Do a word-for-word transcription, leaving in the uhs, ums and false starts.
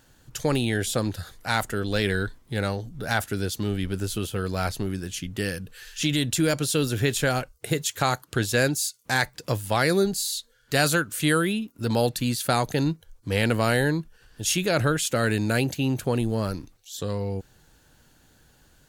twenty years some after later, you know, after this movie, but this was her last movie that she did. She did two episodes of Hitchcock, Hitchcock Presents Act of Violence, Desert Fury, The Maltese Falcon, Man of Iron, and she got her start in nineteen twenty-one. So